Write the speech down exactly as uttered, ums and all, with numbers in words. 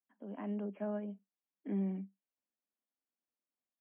Rồi ăn đồ chơi. Ừm.